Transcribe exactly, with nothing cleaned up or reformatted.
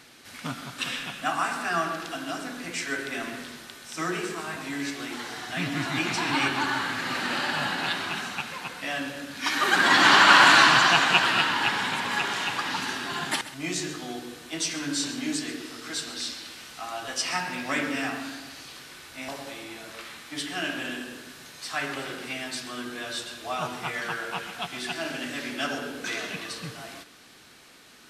Now, I found another picture of him thirty-five years later, eighteen eighty. And musical instruments and music for Christmas uh, that's happening right now. And he, uh, he was kind of in a tight leather pants, leather vest, wild hair. He was kind of in a heavy metal band, I guess, at night.